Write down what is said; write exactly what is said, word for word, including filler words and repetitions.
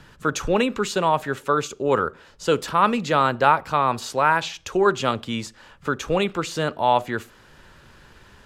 for twenty percent off your first order. So TommyJohn.com slash tour junkies for twenty percent off your